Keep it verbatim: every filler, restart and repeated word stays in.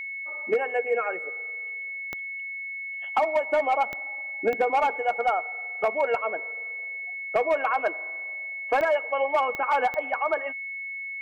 من الذي نعرفه. أول ثمرة من ثمرات الأخلاق قبول العمل، قبول العمل، فلا يقبل الله تعالى أي عمل إلا